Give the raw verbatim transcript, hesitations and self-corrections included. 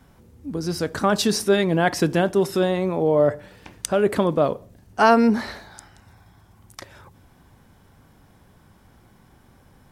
Was this a conscious thing, an accidental thing, or how did it come about? Um,